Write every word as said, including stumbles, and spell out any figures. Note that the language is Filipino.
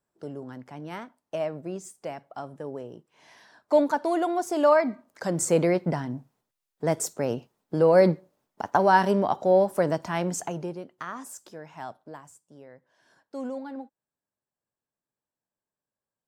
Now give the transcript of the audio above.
Tulungan ka niya every step of the way. Kung katulong mo si Lord, consider it done. Let's pray. Lord, patawarin mo ako for the times I didn't ask your help last year. Tulungan mo